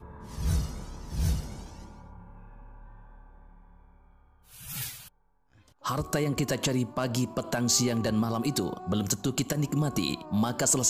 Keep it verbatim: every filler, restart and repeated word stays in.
Harta yang kita cari pagi, petang, siang, dan malam itu belum tentu kita nikmati. Maka salah